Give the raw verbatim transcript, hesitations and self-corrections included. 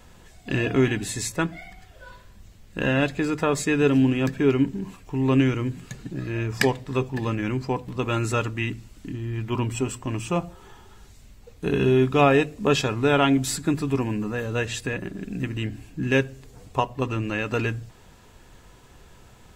Ee, öyle bir sistem. Ee, herkese tavsiye ederim, bunu yapıyorum. Kullanıyorum. Ee, Ford'da da kullanıyorum. Ford'da da benzer bir e, durum söz konusu. Ee, gayet başarılı. Herhangi bir sıkıntı durumunda da ya da işte ne bileyim led patladığında ya da led